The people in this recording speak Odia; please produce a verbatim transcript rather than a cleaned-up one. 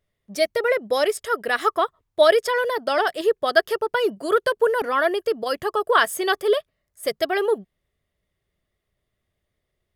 ଯେତେବେଳେ ବରିଷ୍ଠ ଗ୍ରାହକ ପରିଚାଳନା ଦଳ ଏହି ପଦକ୍ଷେପ ପାଇଁ ଗୁରୁତ୍ୱପୂର୍ଣ୍ଣ ରଣନୀତି ବୈଠକକୁ ଆସିନଥିଲେ, ସେତେବେଳେ ମୁଁ